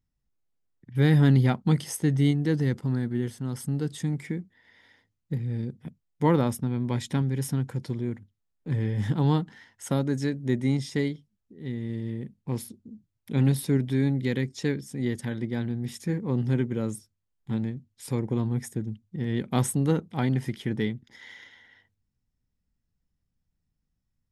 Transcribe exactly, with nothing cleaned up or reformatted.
Ve hani yapmak istediğinde de yapamayabilirsin aslında çünkü e, bu arada aslında ben baştan beri sana katılıyorum. E, ama sadece dediğin şey e, o s- öne sürdüğün gerekçe yeterli gelmemişti. Onları biraz hani sorgulamak istedim. E, aslında aynı fikirdeyim.